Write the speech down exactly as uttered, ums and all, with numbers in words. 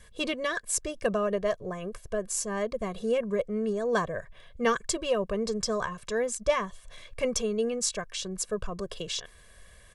He did not speak about it at length, but said that he had written me a letter, not to be opened until after his death, containing instructions for publication.